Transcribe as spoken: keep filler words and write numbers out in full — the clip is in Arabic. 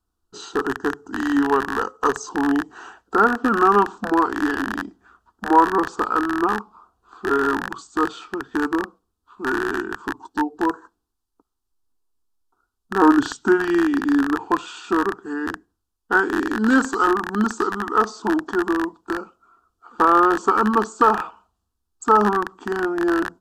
الشركات ايه ولا اسهمي. تعرف ان انا في م... يعني مرة سألنا في مستشفى كده في في اكتوبر لو نشتري نخش شركة ايه، يعني نسأل بنسأل الأسهم كده وبتاع، فسألنا السهم سهم كام يعني.